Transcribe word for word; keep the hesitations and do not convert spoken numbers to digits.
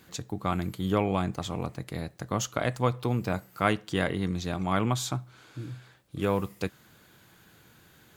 se kukainenkin jollain tasolla tekee, että koska et voi tuntea kaikkia ihmisiä maailmassa, hmm. joudutte